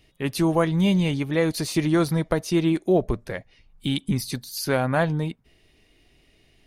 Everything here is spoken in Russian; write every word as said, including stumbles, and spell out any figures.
Эти увольнения являются серьезной потерей опыта и институциональной